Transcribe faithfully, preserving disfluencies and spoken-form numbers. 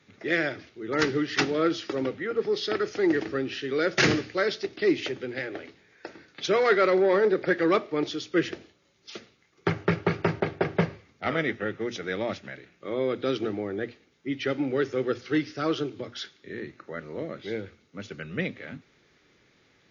Yeah, we learned who she was from a beautiful set of fingerprints she left on a plastic case she'd been handling. So I got a warrant to pick her up on suspicion. How many fur-coats have they lost, Matty? Oh, a dozen or more, Nick. Each of them worth over three thousand bucks. Hey, quite a loss. Yeah. Must have been mink, huh?